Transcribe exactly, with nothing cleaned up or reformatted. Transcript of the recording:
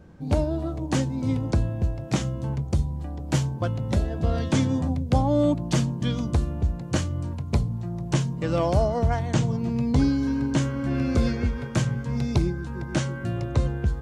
Love with you. Whatever you want to do is all right with me.